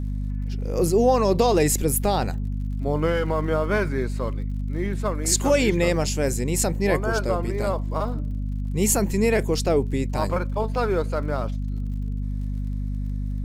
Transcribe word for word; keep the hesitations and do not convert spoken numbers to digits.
U ono dole ispred stana. Mo nemam ja veze s onim. Nisam, nisam. S kojim nemaš veze? Nisam ti ni rekao šta je u pitanju. Nisam ti ni rekao šta je u pitanju. A pretpostavio sam ja.